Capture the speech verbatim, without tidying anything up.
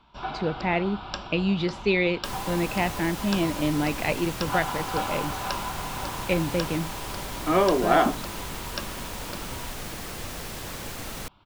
to a patty, and you just sear it in the cast iron pan, and like I eat it for breakfast with eggs and bacon. Oh wow.